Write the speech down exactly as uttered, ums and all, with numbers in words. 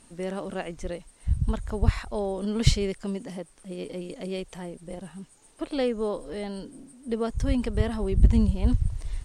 beeraha u raaci jiray marka wax oo noloshayda kamid ahayd ay ayay tahay beerahan kullaybo in dhibaatooyinka beeraha way badan yihiin